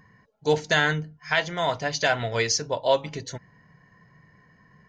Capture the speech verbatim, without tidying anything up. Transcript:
گفتند حجم آتش در مقایسه با آبی که تو